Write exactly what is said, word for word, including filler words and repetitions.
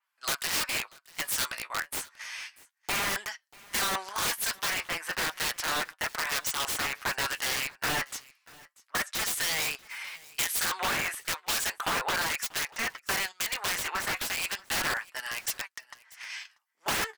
love to have you, in so many words. And there are lots of funny things about that dog that perhaps I'll save for another day, but let's just say, in some ways, it wasn't quite what I expected, but in many ways, it was actually even better than I expected. One